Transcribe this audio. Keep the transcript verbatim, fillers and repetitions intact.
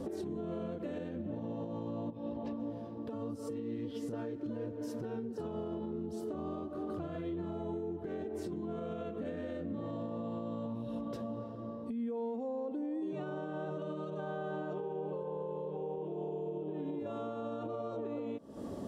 zur gemacht, dass ich seit letzten Samstag kein Auge zugemacht.